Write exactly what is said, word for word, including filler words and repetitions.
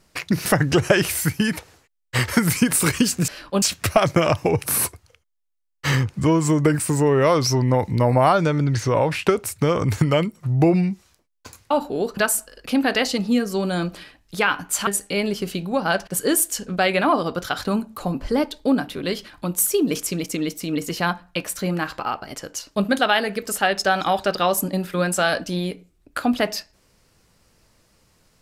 im Vergleich sieht, sieht's richtig und Spanne aus. So, so denkst du so, ja, ist so no normal, ne, wenn du dich so aufstützt, ne, und dann, bumm. Auch hoch, dass Kim Kardashian hier so eine, ja, ähnliche Figur hat, das ist bei genauerer Betrachtung komplett unnatürlich und ziemlich, ziemlich, ziemlich, ziemlich sicher extrem nachbearbeitet. Und mittlerweile gibt es halt dann auch da draußen Influencer, die komplett